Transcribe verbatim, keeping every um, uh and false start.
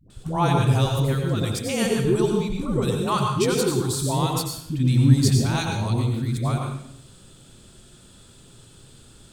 private healthcare clinics, and it will be permanent, not just a response to the recent backlog increased by